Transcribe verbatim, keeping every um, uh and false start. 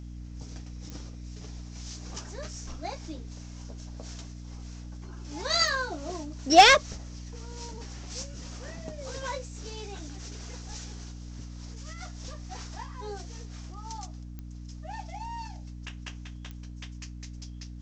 It's so slippy. Whoa! Yep. What am I skating?